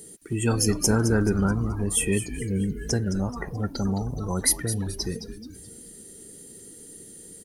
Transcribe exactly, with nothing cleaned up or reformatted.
Plusieurs États, l'Allemagne, la Suède et le Danemark notamment, l'ont expérimenté.